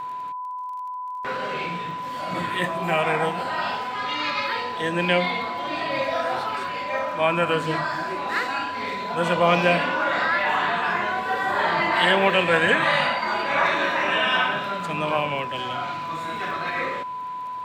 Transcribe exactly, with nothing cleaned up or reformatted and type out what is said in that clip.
ఏం తిన్నావు? బాగుందా దోశ? దోశ బాగుందా? ఏం హోటల్ అది? చందమామ హోటల్లో.